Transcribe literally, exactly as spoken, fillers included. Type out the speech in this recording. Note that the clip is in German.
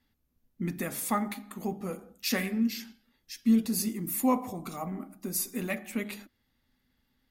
Mit der Funkgruppe Change spielte sie im Vorprogramm des Electric